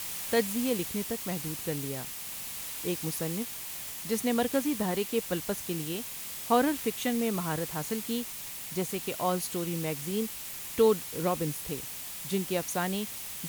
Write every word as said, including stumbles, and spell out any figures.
تجزیے لکھنے تک محدود کر لیا ایک مصنف جس نے مرکزی دھارے کے پلپس کے لیے ہارر فکشن میں مہارت حاصل کی جیسے کہ آل سٹوری میگزین ٹوڈ رابنس تھے جن کے افسانے